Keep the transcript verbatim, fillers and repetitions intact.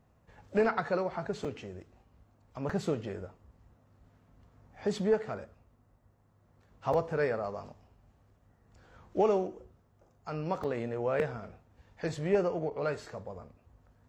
dhinaca kale waxaa ka soo jeeday ama ka soo jeeda xisbiyo kale haba tira yaraadaan walow aan maqlaynay waayahan xisbiyada ugu culayska badan